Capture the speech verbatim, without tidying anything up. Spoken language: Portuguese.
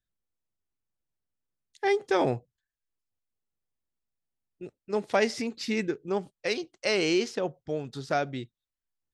É, então, n- não faz sentido. Não, é, é esse é o ponto, sabe?